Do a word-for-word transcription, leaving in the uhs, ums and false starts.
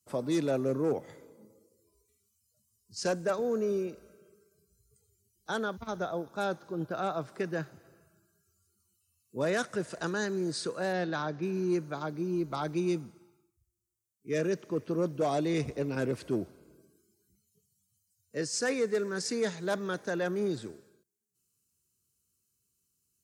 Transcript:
فضيلة للروح. صدقوني أنا بعض أوقات كنت أقف كده ويقف أمامي سؤال عجيب عجيب عجيب، يا ريتكم تردوا عليه إن عرفتوه. السيد المسيح لما تلاميذه